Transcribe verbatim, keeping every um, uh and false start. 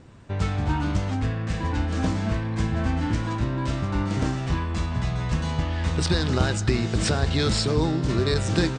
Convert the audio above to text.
The spin lies deep inside your soul. It is the